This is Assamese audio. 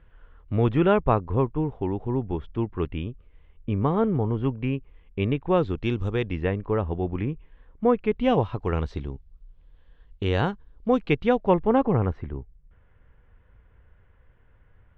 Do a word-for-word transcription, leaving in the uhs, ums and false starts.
মডুলাৰ পাকঘৰটোৰ সৰু সৰু বস্তুৰ প্ৰতি ইমান মনোযোগ দি এনেকুৱা জটিলভাৱে ডিজাইন কৰা হ'ব বুলি মই কেতিয়াও আশা কৰা নাছিলোঁ। এয়া মই কেতিয়াও কল্পনা কৰা নাছিলোঁ।